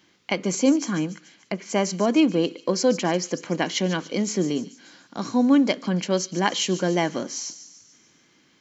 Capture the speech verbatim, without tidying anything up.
At the same time, excess body weight also drives the production of insulin, a hormone that controls blood sugar levels.